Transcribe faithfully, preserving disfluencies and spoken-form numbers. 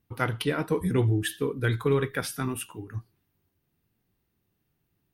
tarchiato e robusto dal colore castano scuro.